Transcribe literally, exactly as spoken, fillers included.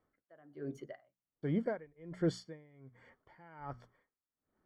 that I'm doing today. So you've had an interesting path